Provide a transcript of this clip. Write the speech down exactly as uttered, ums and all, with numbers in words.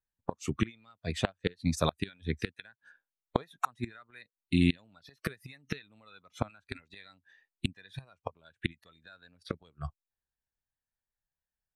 por su clima, paisajes, instalaciones, etcétera, pues es considerable y aún más es creciente el número de personas que nos llegan interesadas por la espiritualidad de nuestro pueblo.